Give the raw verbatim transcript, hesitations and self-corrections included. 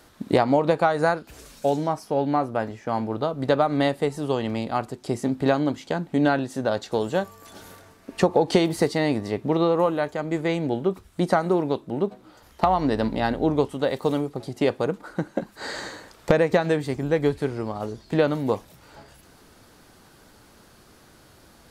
Ya Mordekaiser olmazsa olmaz bence şu an burada. Bir de ben M F'siz oynamayı artık kesin planlamışken Hünerlisi de açık olacak. Çok okey bir seçeneğe gidecek. Burada da rollerken bir Vayne bulduk. Bir tane de Urgot bulduk. Tamam dedim. Yani Urgot'u da ekonomi paketi yaparım. Perakende bir şekilde götürürüm abi. Planım bu.